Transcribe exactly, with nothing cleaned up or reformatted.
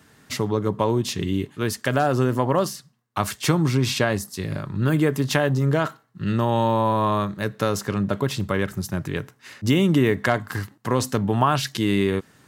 благополучия. И, то есть, когда задают вопрос, а в чем же счастье? Многие отвечают в деньгах, но это, скажем так, очень поверхностный ответ. Деньги, как просто бумажки,